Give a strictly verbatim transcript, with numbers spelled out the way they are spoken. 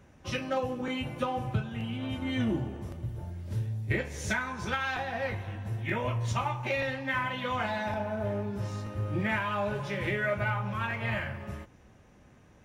You know we don't believe you. It sounds like you're talking out of your ass. Now that you hear about mine again.